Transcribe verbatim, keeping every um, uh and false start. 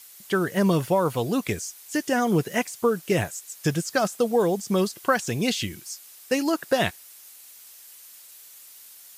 Doctor Emma Varvaloucas sit down with expert guests to discuss the world's most pressing issues. They look back